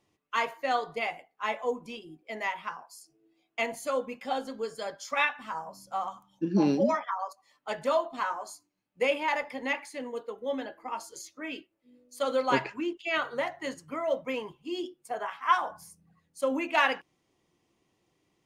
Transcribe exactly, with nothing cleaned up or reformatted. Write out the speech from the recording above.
I fell dead. I O D'd in that house. And so because it was a trap house, a, mm-hmm. a whore house, a dope house, they had a connection with the woman across the street. So they're like, okay. we can't let this girl bring heat to the house. So we got to